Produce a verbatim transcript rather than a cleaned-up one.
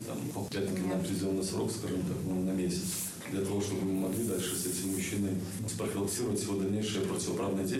Там, опять-таки на определенный срок, скажем так, ну, на месяц, для того, чтобы мы могли дальше с этим мужчиной спрофилактировать его дальнейшие противоправные действия.